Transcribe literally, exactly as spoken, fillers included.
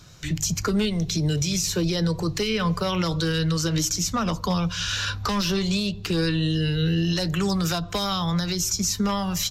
plus petites communes qui nous disent soyez à nos côtés encore lors de nos investissements. Alors quand, quand je lis que l'Agglo ne va pas en investissement